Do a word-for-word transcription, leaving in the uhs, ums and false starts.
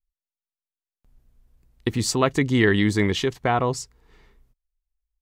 If you select a gear using the shift paddles,